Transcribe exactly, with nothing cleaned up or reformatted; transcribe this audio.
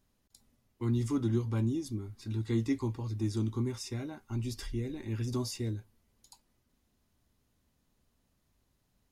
Au niveau de l'urbanisme, cette localité comporte des zones commerciales, industrielles et résidentielles.